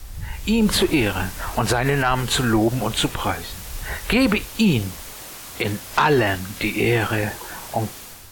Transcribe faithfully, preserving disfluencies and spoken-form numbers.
ihm zu ehren und seinen Namen zu loben und zu preisen. Gebe ihm in allem die Ehre und